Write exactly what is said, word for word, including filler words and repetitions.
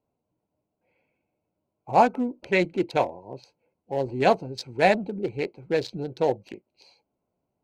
Argo played guitars while the others randomly hit resonant objects.